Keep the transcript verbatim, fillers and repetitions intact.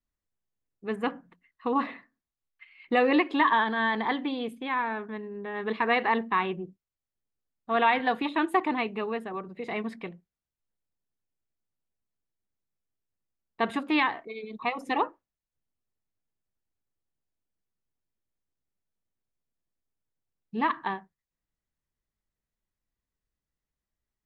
بالظبط. هو لو يقولك لا، انا انا قلبي يسيع من بالحبايب الف عادي. هو لو عايز، لو في خمسة كان هيتجوزها برضه، مفيش اي مشكلة. طب شفتي ع- الحياة والسراء؟ لا.